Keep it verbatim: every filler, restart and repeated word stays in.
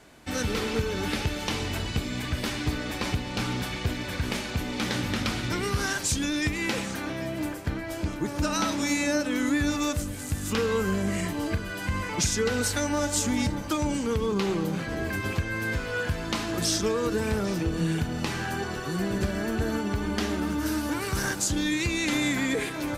Actually, we thought we had a river flowing. It shows how much we don't know. But slow down, yeah. Actually,